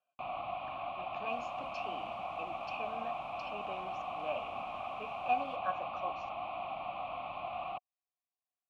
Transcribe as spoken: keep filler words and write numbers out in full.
Replace the T in Tim Tabor's name with any other consonant.